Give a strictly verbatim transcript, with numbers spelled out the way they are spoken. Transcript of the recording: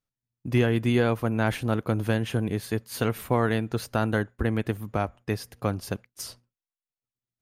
The idea of a national convention is itself foreign to standard primitive Baptist concepts.